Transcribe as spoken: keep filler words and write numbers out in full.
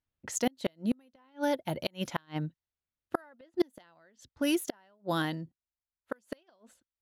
Extension, you may dial it at any time. For our business hours, please dial one. For sales,